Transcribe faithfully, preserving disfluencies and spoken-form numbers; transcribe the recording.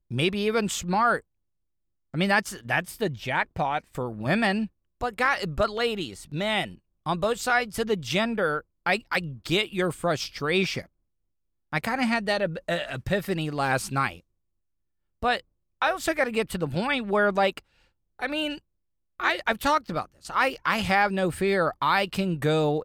maybe even smart. I mean, that's that's the jackpot for women. But guys, but ladies, men, on both sides of the gender, I, I get your frustration. I kind of had that ep- epiphany last night. But I also got to get to the point where, like, I mean, I, I've talked about this. I, I have no fear. I can go